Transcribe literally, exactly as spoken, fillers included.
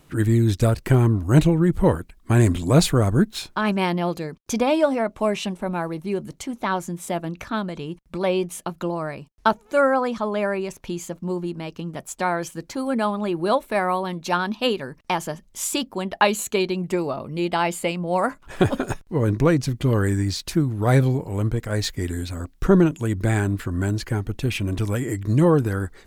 Reviews dot com Rental Report. My name's Les Roberts. I'm Ann Elder. Today you'll hear a portion from our review of the two thousand seven comedy Blades of Glory, a thoroughly hilarious piece of movie-making that stars the two and only Will Ferrell and Jon Heder as a sequined ice skating duo. Need I say more? Well, in Blades of Glory, these two rival Olympic ice skaters are permanently banned from men's competition until they ignore their